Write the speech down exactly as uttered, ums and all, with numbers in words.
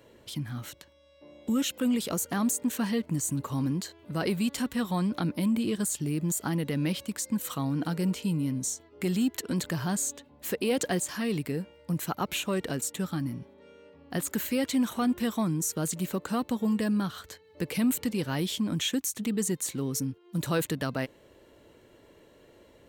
Ursprünglich aus ärmsten Verhältnissen kommend, war Evita Perón am Ende ihres Lebens eine der mächtigsten Frauen Argentiniens, geliebt und gehasst, verehrt als Heilige und verabscheut als Tyrannin. Als Gefährtin Juan Peróns war sie die Verkörperung der Macht, bekämpfte die Reichen und schützte die Besitzlosen und häufte dabei